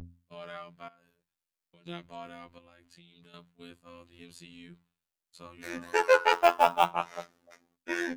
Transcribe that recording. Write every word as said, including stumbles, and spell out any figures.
bought out by, or not bought out, but like teamed up with uh, the M C U. So you know.